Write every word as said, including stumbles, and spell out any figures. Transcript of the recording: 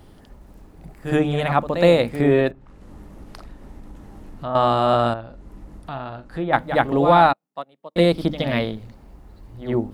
คืออย่างนี้นะครับโปเต้คือเอ่อเอ่อคืออยากอยากรู้ว่าตอนนี้โปเต้คิดยังไงอยู่